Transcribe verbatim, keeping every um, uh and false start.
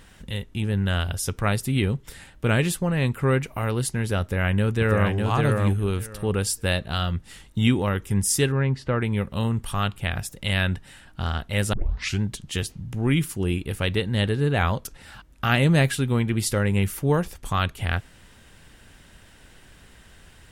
even uh, surprise to you. But I just want to encourage our listeners out there. I know there, there are a know lot there of you who have told us that um, you are considering starting your own podcast. And uh, as I mentioned just briefly, if I didn't edit it out, I am actually going to be starting a fourth podcast.